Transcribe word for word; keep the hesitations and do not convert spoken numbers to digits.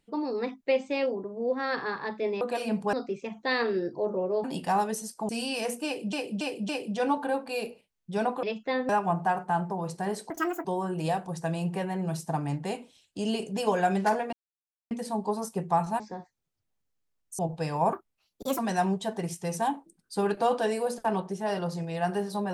como una especie de burbuja a, a tener que alguien puede noticias tan horrorosas. Y cada vez es como, sí, es que ye- ye- ye- yo no creo que, yo no creo que Están pueda aguantar tanto o estar escuchando todo el día, pues también queda en nuestra mente. Y li- digo, lamentablemente son cosas que pasan cosas. como peor, y eso me da mucha tristeza. Sobre todo te digo esta noticia de los inmigrantes, eso me